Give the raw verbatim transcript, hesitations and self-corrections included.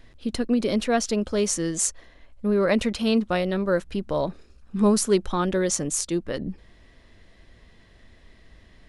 He took me to interesting places, and we were entertained by a number of people, mostly ponderous and stupid.